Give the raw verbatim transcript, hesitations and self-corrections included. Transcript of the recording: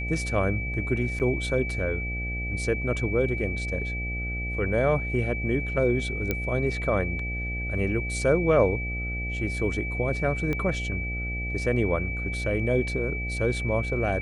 This time the goody thought so too, and said not a word against it, for now he had new clothes of the finest kind, and he looked so well, she thought it quite out of the question that anyone could say no to so smart a lad.